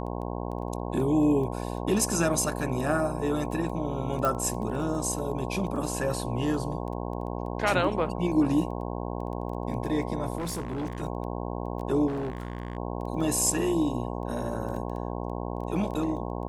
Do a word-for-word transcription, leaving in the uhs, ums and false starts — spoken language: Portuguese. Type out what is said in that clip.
Eu, eles quiseram sacanear, eu entrei com um mandado de segurança, meti um processo mesmo. Caramba! Me engoli. Entrei aqui na força bruta. Eu comecei... É, eu, eu